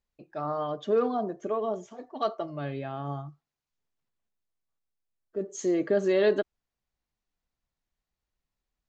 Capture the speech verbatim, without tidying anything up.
그러니까 조용한 데 들어가서 살 것 같단 말이야. 그치. 그래서 예를 들어